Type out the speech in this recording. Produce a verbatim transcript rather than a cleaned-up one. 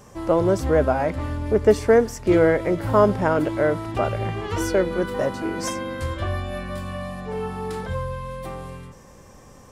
boneless ribeye with a shrimp skewer and compound herbed butter, served with veggies.